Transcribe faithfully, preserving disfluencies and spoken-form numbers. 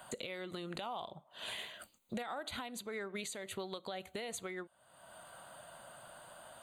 heirloom doll. There are times where your research will look like this, where you're